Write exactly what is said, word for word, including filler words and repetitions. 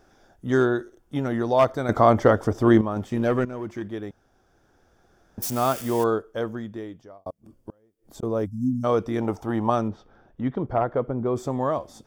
You're, you know, you're locked in a contract for three months. You never know what you're getting. It's not your everyday job, right? So like, you know, at the end of three months, you can pack up and go somewhere else.